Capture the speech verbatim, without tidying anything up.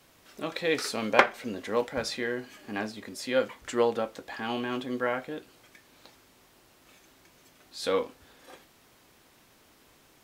Okay, so I'm back from the drill press here, and as you can see I've drilled up the panel mounting bracket. So